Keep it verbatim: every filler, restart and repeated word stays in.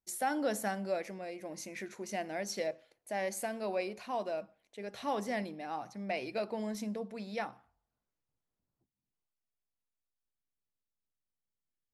三个三个这么一种形式出现的，而且在三个为一套的这个套件里面啊，就每一个功能性都不一样。